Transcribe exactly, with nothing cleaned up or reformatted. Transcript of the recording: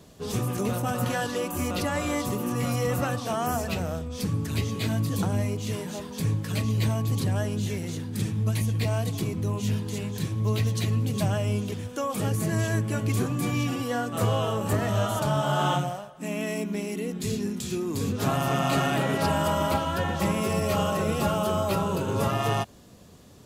तूफा क्या लेके जाए दिल ये बताना, खाली हाथ आए थे हम खाली हाथ जाएंगे, बस प्यार के दो मीठे बोल झिलमिलाएंगे, तो हंस क्योंकि दुनिया को है हंसाना। है मेरे दिल तू आ जा।